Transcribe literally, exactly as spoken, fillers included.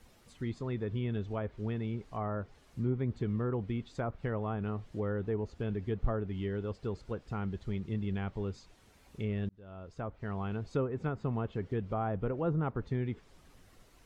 recently that he and his wife Winnie are moving to Myrtle Beach, South Carolina, where they will spend a good part of the year. They'll still split time between Indianapolis and uh, South Carolina. So it's not so much a goodbye, but it was an opportunity